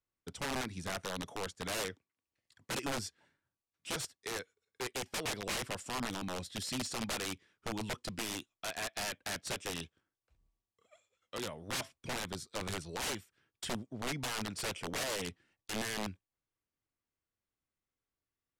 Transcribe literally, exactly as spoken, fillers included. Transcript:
the tournament. He's out there on the course today. But it was just, it, it felt like life affirming almost to see somebody who would look to be at, at, at such a you know rough point of his of his life to rebound in such a way, and then